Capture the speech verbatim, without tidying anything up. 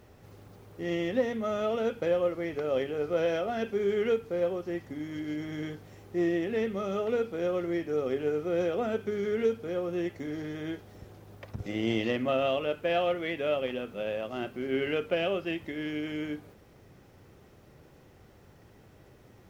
Il est mort le père Louis d'or, il verra un peu le père aux écus. Il est mort le père Louis d'or, il verra un peu le père aux écus. Il est mort le père Louis d'or, il verra un peu le père aux écus.